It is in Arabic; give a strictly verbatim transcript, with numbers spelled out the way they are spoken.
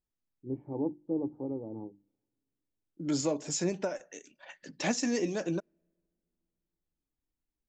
مش هبطل اتفرج على هوا. بالظبط، تحس ان انت، تحس ان النا- الناس